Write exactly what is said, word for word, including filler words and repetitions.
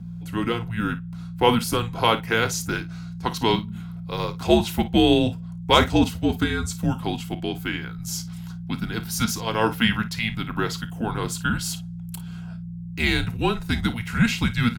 throw down. We are a father-son podcast that talks about uh, college football by college football fans for college football fans, with an emphasis on our favorite team, the Nebraska Cornhuskers. And one thing that we traditionally do at